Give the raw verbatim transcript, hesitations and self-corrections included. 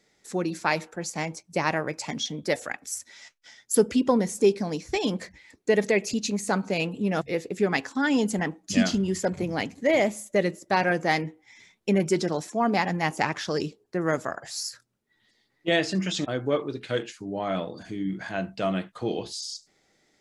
forty-five percent data retention difference. So people mistakenly think that if they're teaching something, you know, if, if you're my client and I'm teaching yeah. you something like this, that it's better than in a digital format. And that's actually the reverse. Yeah, it's interesting. I worked with a coach for a while who had done a course